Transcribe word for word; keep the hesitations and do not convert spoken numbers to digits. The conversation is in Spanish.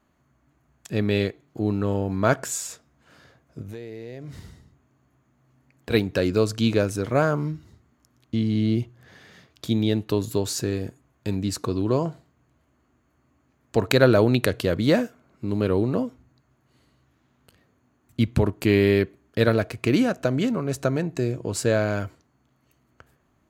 M uno Max de treinta y dos gigas de RAM y quinientos doce en disco duro, porque era la única que había, número uno, y porque era la que quería también, honestamente. O sea,